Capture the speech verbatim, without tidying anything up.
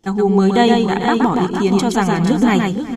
Yahoo mới đây đã bác bỏ ý kiến cho rằng nước này